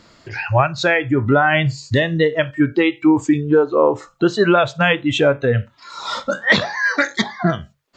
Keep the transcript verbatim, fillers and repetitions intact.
One side you're blind, then they amputate two fingers off. Das ist last night, ich hatte.